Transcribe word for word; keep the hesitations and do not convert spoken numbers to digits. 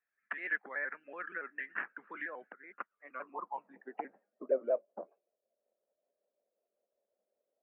They require more learning to fully operate and are more complicated to develop.